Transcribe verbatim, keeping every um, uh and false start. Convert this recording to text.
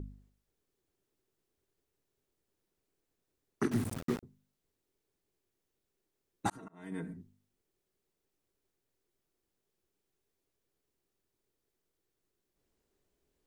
Aynen.